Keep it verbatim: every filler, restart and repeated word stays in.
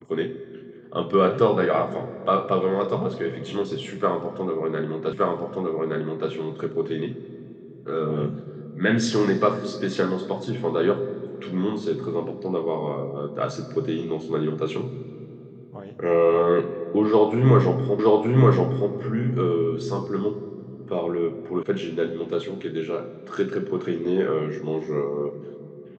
Comprenez? Un peu à tort d'ailleurs, enfin, pas pas vraiment à tort parce qu'effectivement c'est super important d'avoir une alimenta super important d'avoir une alimentation très protéinée. Heu, Ouais. même si on n'est pas f spécialement sportif, hein, d'ailleurs, pour tout le monde, c'est très important d'avoir, heu, assez de protéines dans son alimentation. Oui. Heu, aujourd'hui, moi, j'en prends aujourd'hui, moi, j'en prends plus, heu, simplement par le pour le fait, j'ai une alimentation qui est déjà très, très protéinée, heu, je mange, heu